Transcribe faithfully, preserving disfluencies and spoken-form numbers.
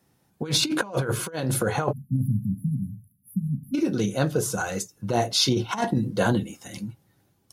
When she called her friend for help, she repeatedly emphasized that she hadn't done anything.